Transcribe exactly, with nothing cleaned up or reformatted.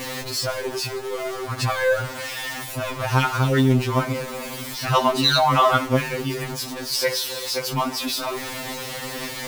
and decided to uh, retire. Um, how, how are you enjoying it? How long's it going on? When, you think it's six, six months or so?